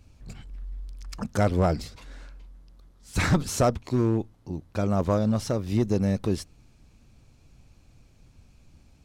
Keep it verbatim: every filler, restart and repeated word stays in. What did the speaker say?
Carvalho, sabe, sabe que o, o carnaval é a nossa vida, né? Coisa